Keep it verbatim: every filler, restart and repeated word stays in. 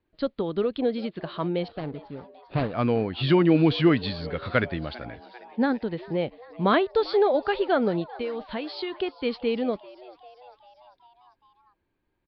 ちょっと驚きの事実が判明したんですよ。はい、あの非常に面白い事実が書かれていましたね。なんとですね、毎年のおかひがんの日程を最終決定しているの